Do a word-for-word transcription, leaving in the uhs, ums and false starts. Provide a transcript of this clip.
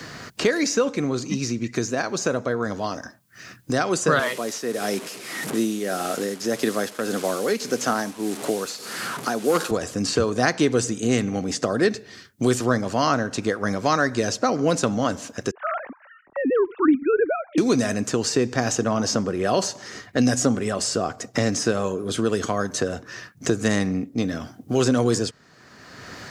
Kerry Silkin was easy because that was set up by Ring of Honor. That was set right. up by Sid Ike, the uh, the executive vice president of R O H at the time, who, of course, I worked with. And so that gave us the in when we started with Ring of Honor to get Ring of Honor guests about once a month at the time. And they were pretty good about doing that until Sid passed it on to somebody else, and that somebody else sucked. And so it was really hard to to then, you know, wasn't always as